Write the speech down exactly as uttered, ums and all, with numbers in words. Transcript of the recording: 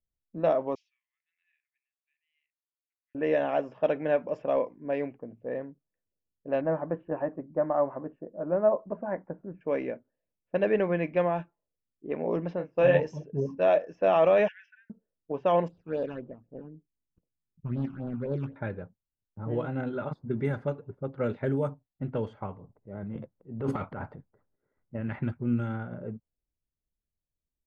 لا بص، ليه انا عايز اتخرج منها باسرع ما يمكن، فاهم؟ لان انا ما حبيتش حياه الجامعه وما حبيتش، لان انا بصراحه كسول شويه. فانا بيني وبين الجامعه يعني اقول مثلا ساعه ساعه ساعة رايح وساعه ونص راجع، فاهم؟ انا أنا بقول لك حاجه. هو مم. انا اللي اقصد بيها فت- الفتره الحلوه انت واصحابك، يعني الدفعه بتاعتك. يعني احنا كنا